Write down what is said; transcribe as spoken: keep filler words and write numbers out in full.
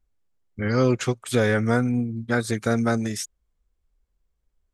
Ya, çok güzel ya, ben gerçekten ben de